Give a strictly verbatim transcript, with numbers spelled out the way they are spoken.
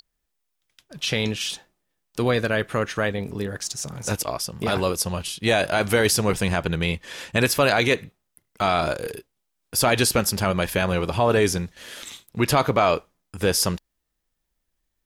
changed the way that I approach writing lyrics to songs. That's awesome. Yeah. I love it so much. Yeah, a very similar thing happened to me. And it's funny, I get, uh, so I just spent some time with my family over the holidays, and we talk about this sometimes.